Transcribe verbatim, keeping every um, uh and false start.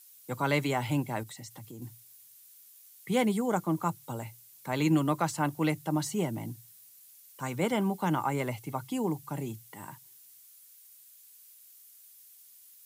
joka leviää henkäyksestäkin. Pieni juurakon kappale tai linnun nokassaan kuljettama siemen tai veden mukana ajelehtiva kiulukka riittää.